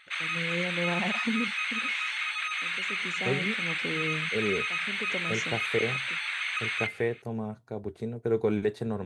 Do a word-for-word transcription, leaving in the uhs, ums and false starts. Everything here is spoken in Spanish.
me elevar a mí. Entonces quizás es Oye, como que el, la gente toma el eso. café, el café tomas capuchino, pero con leche normal.